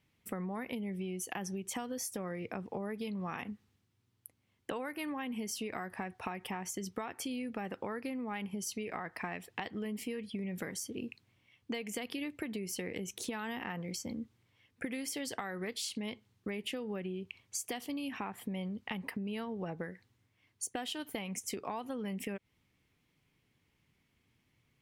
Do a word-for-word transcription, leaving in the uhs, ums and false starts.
for more interviews as we tell the story of Oregon wine. The Oregon Wine History Archive podcast is brought to you by the Oregon Wine History Archive at Linfield University. The executive producer is Kiana Anderson. Producers are Rich Schmidt, Rachel Woody, Stephanie Hoffman, and Camille Weber. Special thanks to all the Linfield